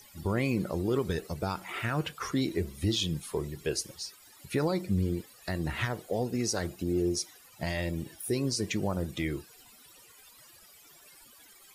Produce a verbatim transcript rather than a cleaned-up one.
brain a little bit about how to create a vision for your business. If you're like me and have all these ideas and things that you want to do,